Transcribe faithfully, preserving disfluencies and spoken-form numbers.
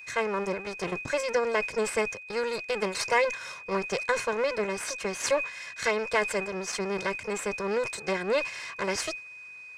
Mikhail Mandelblit et le président de la Knesset, Yuli Edelstein, ont été informés de la situation. Chaim Katz a démissionné de la Knesset en août dernier à la suite